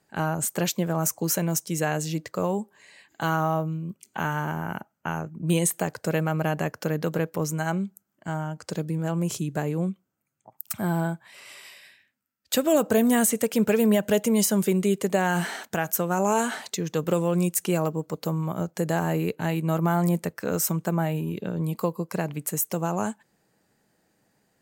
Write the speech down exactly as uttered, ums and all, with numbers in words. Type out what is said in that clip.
a strašne veľa skúseností, zážitkov a, a, a miesta, ktoré mám rada, ktoré dobre poznám, a ktoré by veľmi chýbajú. A čo bolo pre mňa asi takým prvým, ja predtým, než som v Indii teda pracovala, či už dobrovoľnícky, alebo potom teda aj, aj normálne, tak som tam aj niekoľkokrát vycestovala.